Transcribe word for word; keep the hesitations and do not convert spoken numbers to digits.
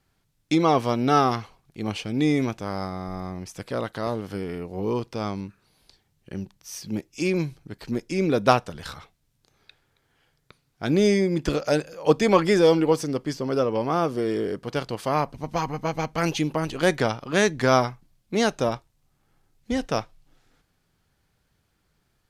עם ההבנה, עם השנים, אתה מסתכל על הקהל ורואה אותם, הם צמאים וכמאים לדעת עליך. אני, מתר... אותי מרגיז היום לראות סטנדאפיסט עומד על הבמה ופותח תופעה, פאנצ'ים, פאנצ'ים, רגע, רגע, מי אתה? מי אתה?